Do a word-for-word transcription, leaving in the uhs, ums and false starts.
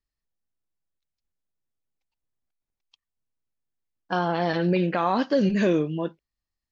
Ờ, mình có từng thử một